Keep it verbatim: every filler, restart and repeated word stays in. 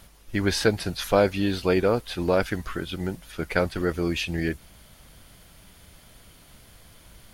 He was sentenced five years later to life imprisonment for counter-revolutionary activities.